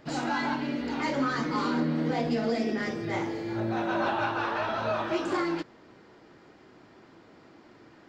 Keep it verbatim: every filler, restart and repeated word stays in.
Head of my heart, when your lady night's best. Exactly.